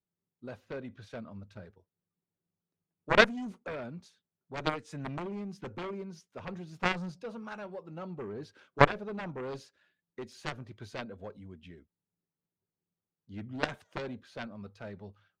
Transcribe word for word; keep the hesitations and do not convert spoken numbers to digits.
left thirty percent on the table. Whatever you've earned, whether it's in the millions, the billions, the hundreds of thousands, doesn't matter what the number is. Whatever the number is, it's seventy percent of what you were due. You left thirty percent on the table